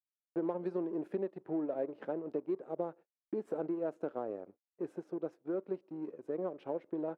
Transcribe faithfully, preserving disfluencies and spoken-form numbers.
Wir machen wie so einen Infinity Pool eigentlich rein und der geht aber bis an die erste Reihe. Ist es so, dass wirklich die Sänger und Schauspieler